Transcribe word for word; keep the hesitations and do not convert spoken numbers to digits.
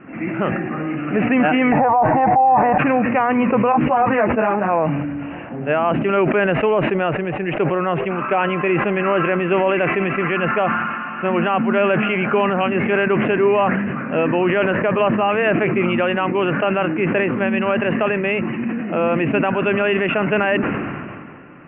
Myslím tím, že vlastně po většinu utkání to byla Slavia, která hrála. Já s tímhle úplně nesouhlasím, já si myslím, když to porovnám s tím utkáním, který jsme minule zremizovali, tak si myslím, že dneska jsme možná podali lepší výkon, hlavně směrem dopředu a e, bohužel dneska byla Slavie efektivní, dali nám gól ze standardky, který jsme minule trestali my, e, my jsme tam potom měli dvě šance na jednu.